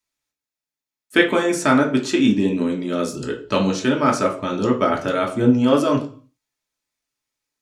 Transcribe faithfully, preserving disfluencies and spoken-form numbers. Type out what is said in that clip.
فکر کنید این صنعت به چه ایده نوعی نیاز داره تا مشکل مصرف کننده رو برطرف یا نیاز آن